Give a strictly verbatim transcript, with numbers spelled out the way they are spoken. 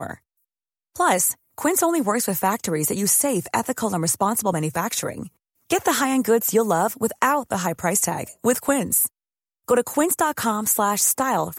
Plus, Quince only works with factories that use safe, ethical, and responsible manufacturing. Get the high-end goods you'll love without the high price tag with Quince. Go to quince.com slash style